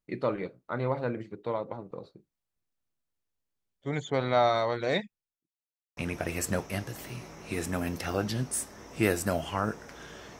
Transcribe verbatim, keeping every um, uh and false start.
ايطاليا انهي واحده اللي مش بتطل على البحر المتوسط؟ تونس ولا ولا ايه؟ Anybody has no empathy. He has no intelligence. He has no heart.